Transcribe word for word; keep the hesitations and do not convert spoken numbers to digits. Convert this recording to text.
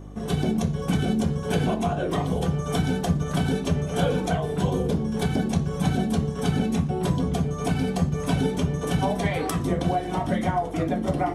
Ok, llegó el más pegado, bien del programa.